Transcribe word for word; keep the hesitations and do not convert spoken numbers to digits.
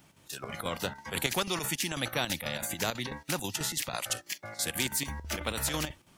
se lo ricorda, perché quando l'officina meccanica è affidabile, la voce si sparge. Servizi, preparazione,